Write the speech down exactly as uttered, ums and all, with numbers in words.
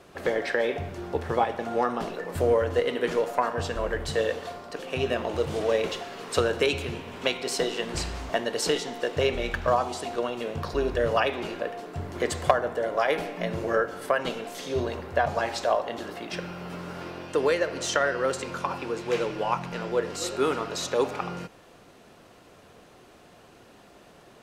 Fair trade will provide them more money for the individual farmers in order to, to pay them a livable wage so that they can make decisions, and the decisions that they make are obviously going to include their livelihood. It's part of their life, and we're funding and fueling that lifestyle into the future. The way that we started roasting coffee was with a wok and a wooden spoon on the stovetop.